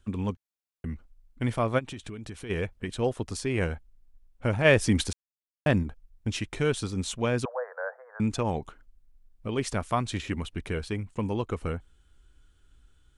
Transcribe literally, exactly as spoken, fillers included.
and looked at him, and if I ventures to interfere, it's awful to see her. Her hair seems to end, and she curses and swears away in her heathen talk. At least I fancy she must be cursing, from the look of her.